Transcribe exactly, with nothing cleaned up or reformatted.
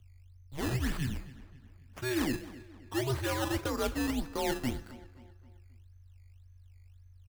Sí, ¿cómo se llama el restaurante de Gustavo Pink?